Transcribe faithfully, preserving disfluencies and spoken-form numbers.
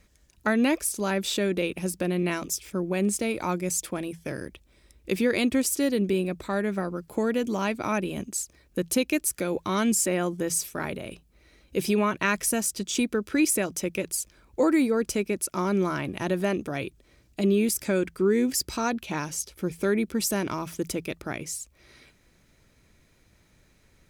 Our next live show date has been announced for Wednesday, August twenty-third. If you're interested in being a part of our recorded live audience, the tickets go on sale this Friday. If you want access to cheaper pre-sale tickets, order your tickets online at Eventbrite and use code GROOVESPODCAST for thirty percent off the ticket price.